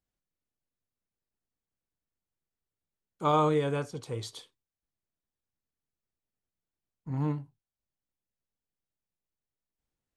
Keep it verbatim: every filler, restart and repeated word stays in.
Oh yeah, that's a taste. Hmm.